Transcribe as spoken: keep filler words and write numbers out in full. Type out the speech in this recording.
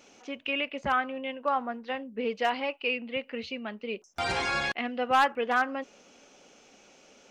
बातचीत के लिए किसान यूनियन को आमंत्रण भेजा है केंद्रीय कृषि मंत्री। अहमदाबाद प्रधानमंत्री